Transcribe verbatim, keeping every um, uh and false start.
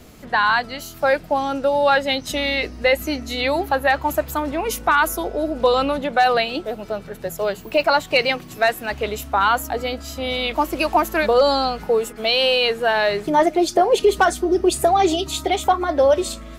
Foi quando a gente decidiu fazer a concepção de um espaço urbano de Belém, perguntando para as pessoas o que, que elas queriam que tivesse naquele espaço. A gente conseguiu construir bancos, mesas. E nós acreditamos que os espaços públicos são agentes transformadores